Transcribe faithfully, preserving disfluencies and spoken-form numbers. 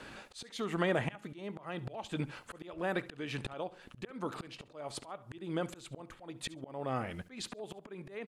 Sixers remain a half a game behind Boston for the Atlantic Division title. Denver clinched a playoff spot, beating Memphis one twenty-two to one oh nine. Baseball's opening day